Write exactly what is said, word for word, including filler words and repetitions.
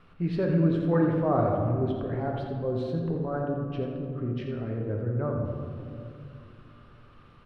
He said he was forty-five, and he was perhaps the most simple-minded, gentle creature I have ever known.